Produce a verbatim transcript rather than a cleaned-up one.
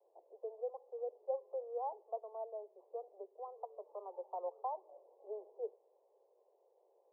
y tendremos que ver qué autoridad va a tomar la decisión de cuántas personas desalojar y en qué.